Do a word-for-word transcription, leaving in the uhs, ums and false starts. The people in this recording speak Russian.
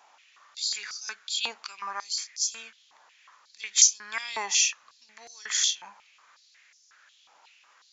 психотикам расти причиняешь больше.